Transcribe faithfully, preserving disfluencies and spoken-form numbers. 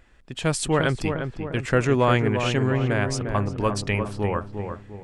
The chests were empty, their treasure lying in a shimmering mass upon the blood-stained floor.